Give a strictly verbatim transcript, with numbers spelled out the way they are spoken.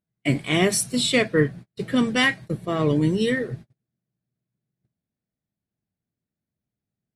and asked the shepherd to come back the following year.